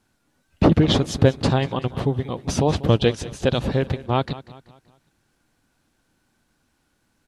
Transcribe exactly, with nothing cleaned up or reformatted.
People should spend time on improving open source projects instead of helping market